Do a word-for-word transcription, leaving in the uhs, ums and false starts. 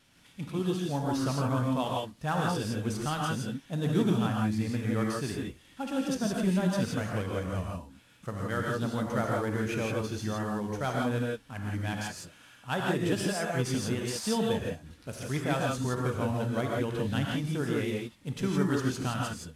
include his former summer home called Taliesin in Wisconsin and the Guggenheim Museum in New York City. How'd you like to spend a few nights in a Frank Lloyd Wright home? From America's number one travel radio show, this is your On World Travel Minute. I'm Rudy Maxa. I did just that recently at Stillbend, a three thousand square foot home that Wright built in nineteen thirty-eight in Two Rivers, Wisconsin.